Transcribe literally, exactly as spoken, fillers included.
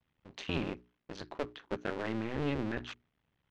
T is equipped with a Riemannian metric